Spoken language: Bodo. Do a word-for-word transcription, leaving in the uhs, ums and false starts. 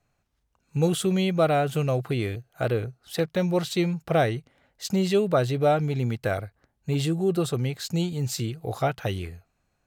मौसुमि बारा जुनाव फैयो आरो सेप्टेम्बरसिम फ्राय स्निजौ बाजिबा मिलिमिटार (नैजिगु दशमिक स्नि इन्सि) अखा थायो।